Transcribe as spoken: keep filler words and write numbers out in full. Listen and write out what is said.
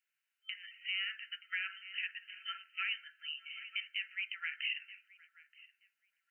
and the sand and the gravel had been flung violently in every direction.